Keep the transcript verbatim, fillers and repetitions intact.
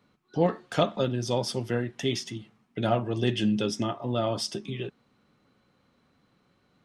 Pork cutlet is also very tasty, but our religion does not allow us to eat it.